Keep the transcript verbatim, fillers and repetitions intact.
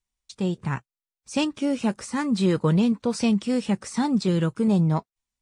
していた。せんきゅうひゃくさんじゅうごねんとせんきゅうひゃくさんじゅうろくねんの